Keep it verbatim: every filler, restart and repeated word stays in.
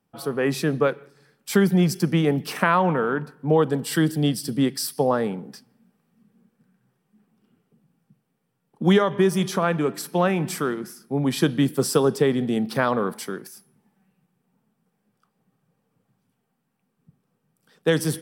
observation, but truth needs to be encountered more than truth needs to be explained. We are busy trying to explain truth when we should be facilitating the encounter of truth. There's this